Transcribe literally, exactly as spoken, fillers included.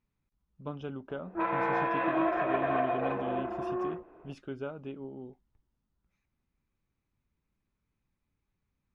Banja Luka, une société publique travaillant dans le domaine de l'électricité, Viskoza d o o.